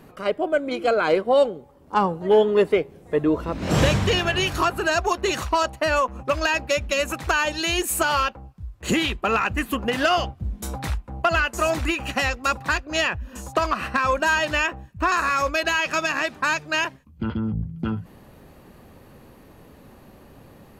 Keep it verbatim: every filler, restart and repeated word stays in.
ขายเพราะมันมีกันหลายห้องอ้าวงงเลยสิไปดูครับเด็กที่วันนี้ขอเสนอบูติกโฮเทลโรงแรมเก๋ๆสไตล์รีสอร์ทที่ประหลาดที่สุดในโลกประหลาดตรงที่แขกมาพักเนี่ยต้องเห่าได้นะถ้าเห่าไม่ได้เขาไม่ให้พักนะ